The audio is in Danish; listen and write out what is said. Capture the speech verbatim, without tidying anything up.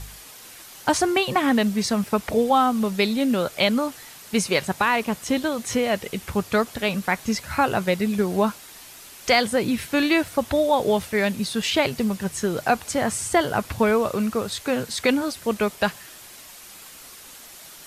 Og så mener han, at vi som forbrugere må vælge noget andet, hvis vi altså bare ikke har tillid til, at et produkt rent faktisk holder, hvad det lover. Det er altså ifølge forbrugerordføreren i Socialdemokratiet op til os selv at prøve at undgå skøn- skønhedsprodukter,